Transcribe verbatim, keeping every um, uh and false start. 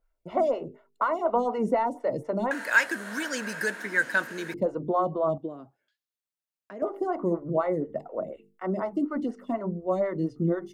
hey, I have all these assets and I'm, I could really be good for your company because of blah, blah, blah. I don't feel like we're wired that way. I mean, I think we're just kind of wired as nurturers.